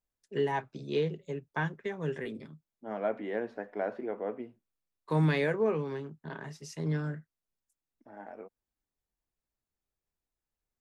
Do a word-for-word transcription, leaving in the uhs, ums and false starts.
La piel, el páncreas o el riñón. No, la piel, esa es clásica, papi. Con mayor volumen. Ah, sí, señor. Claro.